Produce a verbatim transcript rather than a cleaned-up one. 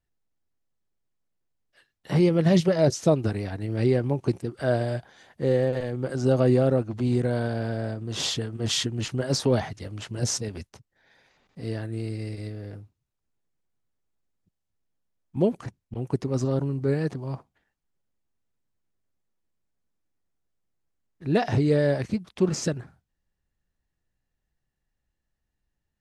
هي ملهاش بقى ستاندر يعني، ما هي ممكن تبقى آه، صغيرة كبيرة، مش مش مش مقاس واحد يعني، مش مقاس ثابت يعني. ممكن ممكن تبقى صغيرة من بني آدم اه. لا هي أكيد طول السنة.